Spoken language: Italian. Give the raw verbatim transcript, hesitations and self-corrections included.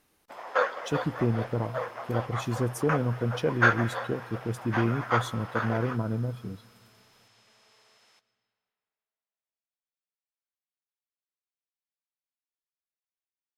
C'è chi teme però che la precisazione non cancelli il rischio che questi beni possano tornare in mano ai mafiosi.